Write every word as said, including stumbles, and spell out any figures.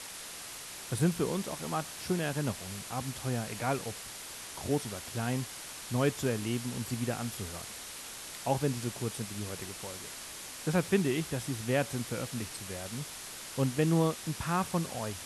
Das sind für uns auch immer schöne Erinnerungen, Abenteuer, egal ob groß oder klein, neu zu erleben und sie wieder anzuhören. Auch wenn sie so kurz sind wie die heutige Folge. Deshalb finde ich, dass sie es wert sind, veröffentlicht zu werden. Und wenn nur ein paar von euch